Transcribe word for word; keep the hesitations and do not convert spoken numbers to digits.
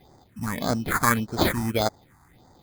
You know, I'm trying to see that